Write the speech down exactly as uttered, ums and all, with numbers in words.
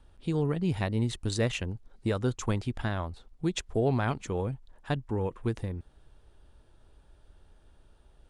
He already had in his possession the other twenty pounds, which poor Mountjoy had brought with him.